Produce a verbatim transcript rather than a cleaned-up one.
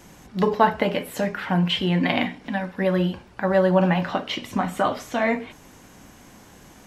look like they get so crunchy in there, and I really I really want to make hot chips myself. So